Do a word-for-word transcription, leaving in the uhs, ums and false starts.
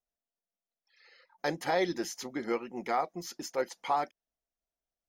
Ein Teil des zugehörigen Gartens ist als Park